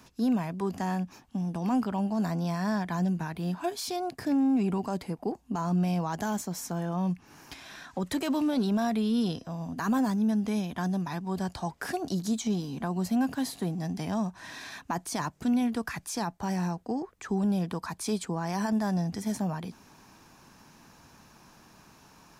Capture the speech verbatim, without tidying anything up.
이 말보단 음, 너만 그런 건 아니야 라는 말이 훨씬 큰 위로가 되고 마음에 와닿았었어요. 어떻게 보면 이 말이 어, 나만 아니면 돼 라는 말보다 더 큰 이기주의라고 생각할 수도 있는데요. 마치 아픈 일도 같이 아파야 하고 좋은 일도 같이 좋아야 한다는 뜻에서 말이죠.